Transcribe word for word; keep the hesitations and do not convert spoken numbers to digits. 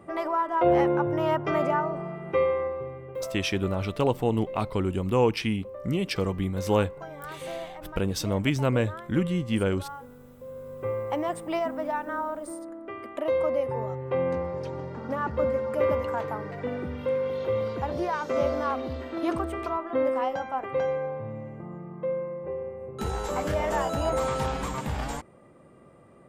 करने के बाद आप अपने ऐप में जाओ. Stejšie do nášho telefónu ako ľuďom do očí, niečo robíme zle. V prenesenom význame ľudí dívajú sa. M x player पे जाना और इस ट्रिक को देखो आप. मैं आपको देख करके दिखाता हूँ. अभी आप देखना, ये कुछ प्रॉब्लम दिखाएगा पर अरे यार